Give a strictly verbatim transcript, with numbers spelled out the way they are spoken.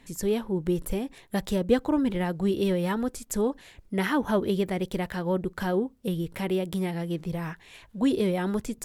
Mũtitũ yehumbĩte gakĩambia kũrũmĩrĩra ngui ĩyo ya mũtitũ na hau hau ĩgĩtharĩkĩra kagondu kau ĩgĩkarĩa nginya gagĩthira. Ngui ĩyo ya mũtitũ